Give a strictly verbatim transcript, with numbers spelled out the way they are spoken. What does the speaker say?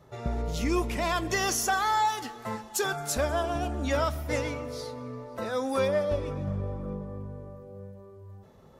You can decide to turn your face away.